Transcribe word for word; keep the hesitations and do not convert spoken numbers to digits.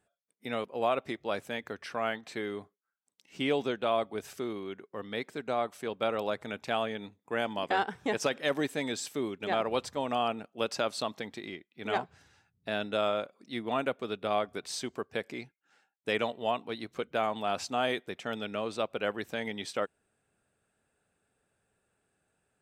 you know, a lot of people, I think, are trying to heal their dog with food or make their dog feel better like an Italian grandmother. Yeah, yeah. It's like everything is food. No yeah. matter what's going on, let's have something to eat, you know? Yeah. And uh, you wind up with a dog that's super picky. They don't want what you put down last night. They turn their nose up at everything, and you start